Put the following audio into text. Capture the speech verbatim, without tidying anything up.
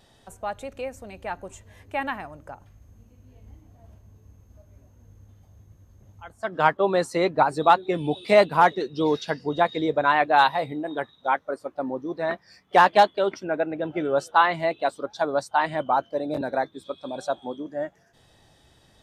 बातचीत के सुनिए क्या कुछ कहना है उनका। अड़सठ घाटों में से गाजियाबाद के मुख्य घाट जो छठ पूजा के लिए बनाया गया है, हिंडन घाट पर इस वक्त मौजूद हैं। क्या क्या कुछ नगर निगम की व्यवस्थाएं हैं, क्या सुरक्षा व्यवस्थाएं हैं, बात करेंगे। नगर आयुक्त इस वक्त हमारे साथ मौजूद हैं।